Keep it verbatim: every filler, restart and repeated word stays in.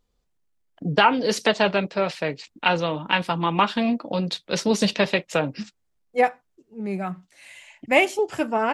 Dann ist better than perfect. Also einfach mal machen und es muss nicht perfekt sein. Ja, mega. Welchen Privat-